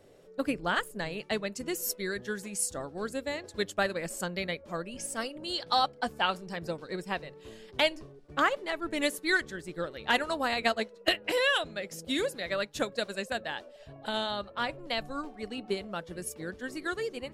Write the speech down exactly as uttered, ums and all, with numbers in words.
Okay, last night I went to this Spirit Jersey Star Wars event, which, by the way, a Sunday night party. Sign me up a thousand times over. It was heaven. And I've never been a Spirit Jersey girly. I don't know why I got like, excuse me, I got like choked up as I said that. Um, I've never really been much of a Spirit Jersey girly. They didn't